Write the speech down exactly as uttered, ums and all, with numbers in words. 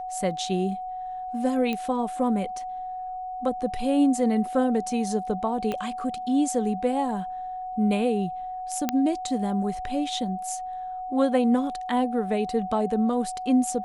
said she. "Very far from it. But the pains and infirmities of the body I could easily bear, nay, submit to them with patience, were they not aggravated by the most insupportable